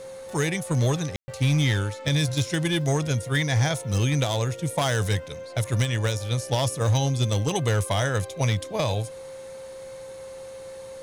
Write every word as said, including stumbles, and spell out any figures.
Operating for more than eighteen years and has distributed more than three point five million dollars to fire victims. After many residents lost their homes in the Little Bear Fire of twenty twelve,